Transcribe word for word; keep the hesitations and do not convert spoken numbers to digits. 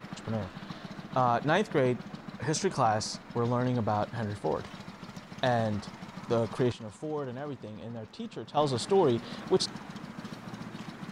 entrepreneur. Uh, ninth grade history class, we're learning about Henry Ford and the creation of Ford and everything, and our teacher tells a story which